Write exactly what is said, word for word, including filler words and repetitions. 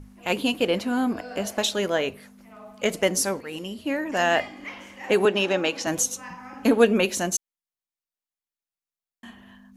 I can't get into them, especially like it's been so rainy here that it wouldn't even make sense. It wouldn't make sense.